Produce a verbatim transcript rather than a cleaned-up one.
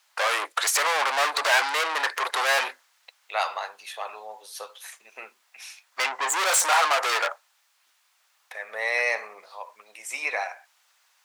طيب كريستيانو رونالدو ده منين من البرتغال؟ لا ما عنديش معلومة بالظبط. من جزيرة اسمها الماديرا. تمام، من جزيرة.